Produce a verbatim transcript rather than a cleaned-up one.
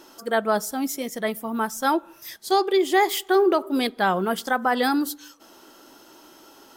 Graduação em Ciência da Informação sobre gestão documental. Nós trabalhamos